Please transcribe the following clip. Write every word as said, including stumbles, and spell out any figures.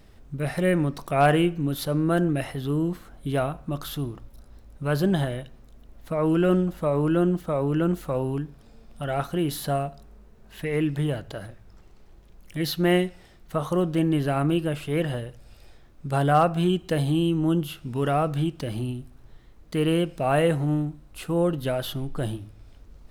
बहर मुतक़ारिब मुसम्मन महज़ूफ़ या मकसूर। वज़न है फ़अूलन फ़अूलन फ़अूलन फ़अूल और आखिरी हिस्सा फ़ेल भी आता है। इसमें फ़खरुद्दीन निज़ामी का शेर है, भला भी तहीं मुंझ बुरा भी तहीं, तेरे पाए हूँ छोड़ जासूं कहीं।